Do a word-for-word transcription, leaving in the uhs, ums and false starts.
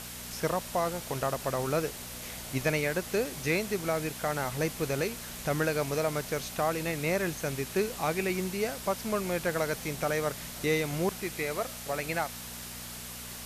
சிறப்பாக கொண்டாடப்பட உள்ளது. இதனையடுத்து ஜெயந்தி விழாவிற்கான அழைப்புதலை தமிழக முதலமைச்சர் ஸ்டாலினை நேரில் சந்தித்து அகில இந்திய பசுமை முன்னேற்ற கழகத்தின் தலைவர் ஏ எம் மூர்த்தி தேவர் வழங்கினார்.